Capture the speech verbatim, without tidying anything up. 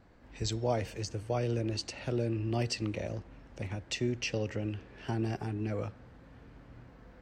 His wife is the violinist Helen Nightingale. They had two children, Hannah and Noah.